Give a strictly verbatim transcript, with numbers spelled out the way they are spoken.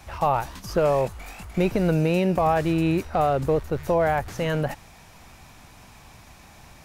hot. So making the main body, uh, both the thorax and the